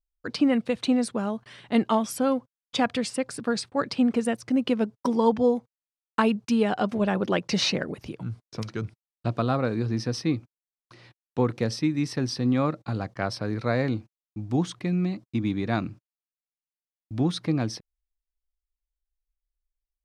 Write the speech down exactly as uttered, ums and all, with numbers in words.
fourteen and fifteen as well. And also chapter six, verse fourteen, because that's going to give a global idea of what I would like to share with you. Mm, sounds good. La palabra de Dios dice así: porque así dice el Señor a la casa de Israel, búsquenme y vivirán. Busquen al Señor.